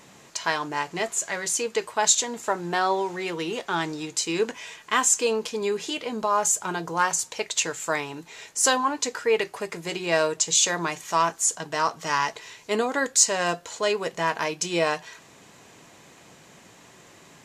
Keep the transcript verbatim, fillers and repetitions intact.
tile magnets, I received a question from Mel Reilly on YouTube asking, can you heat emboss on a glass picture frame? So I wanted to create a quick video to share my thoughts about that. In order to play with that idea,